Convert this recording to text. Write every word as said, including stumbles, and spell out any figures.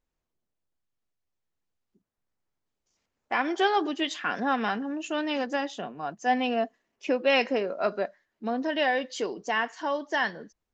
咱们真的不去尝尝吗？他们说那个在什么，在那个 Quebec 有，呃，不是蒙特利尔有九家超赞的